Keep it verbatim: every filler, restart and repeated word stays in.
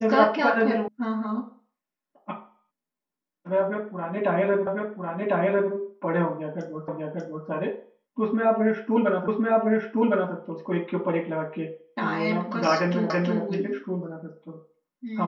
जैसे का आपको क्या पता है कर, हाँ हाँ। अगर आपके पुराने टायर अगर पुराने टायर अगर पड़े होंगे अगर बहुत बहुत सारे, तो उसमें आप वैसे स्टूल बना सकते उसमें आप वैसे स्टूल बना सकते हो उसको एक के ऊपर एक लगा के, तो वो ना टायर का गार्डन में गार्डन में रखने स्टूल। के लिए स्टूल बना सकते हो। हम्म। हाँ,